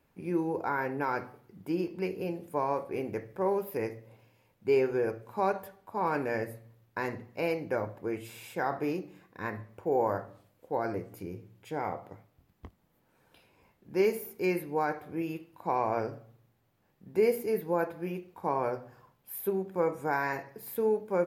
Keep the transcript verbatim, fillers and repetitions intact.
you are not deeply involved in the process, they will cut corners and end up with shabby and poor quality job. This is what we call this is what we call supervi- super